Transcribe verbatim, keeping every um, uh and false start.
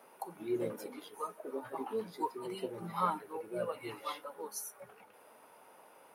kubibagirwa ahubwo ari impano y'Abanyarwanda bose